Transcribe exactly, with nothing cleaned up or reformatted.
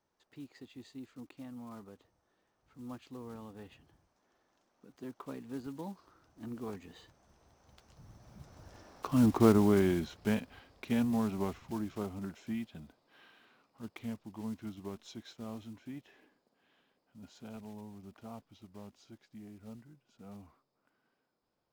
peaks that you see from Canmore, but from much lower elevation. But they're quite visible and gorgeous. Climb quite a ways. Canmore is about forty-five hundred feet, and our camp we're going to is about six thousand feet. And the saddle over the top is about sixty-eight hundred, so